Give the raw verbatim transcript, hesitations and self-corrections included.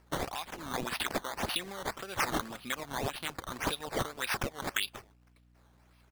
Often used to correct cumulative criticism of middle management on civil service delivery.